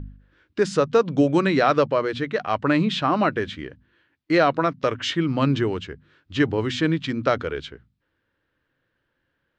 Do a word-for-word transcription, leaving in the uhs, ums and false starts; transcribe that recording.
તે સતત ગોગોને યાદ અપાવે છે કે આપણે અહીં શા માટે છીએ. એ આપણા તર્કશીલ મન જેવો છે, જે ભવિષ્યની ચિંતા કરે છે.